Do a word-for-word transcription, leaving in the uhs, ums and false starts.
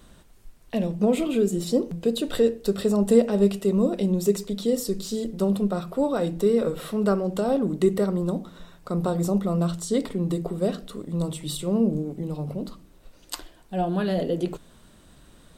Alors bonjour Joséphine, peux-tu pré- te présenter avec tes mots et nous expliquer ce qui, dans ton parcours, a été euh, fondamental ou déterminant, comme par exemple un article, une découverte, une intuition ou une rencontre ? Alors moi, la, la découverte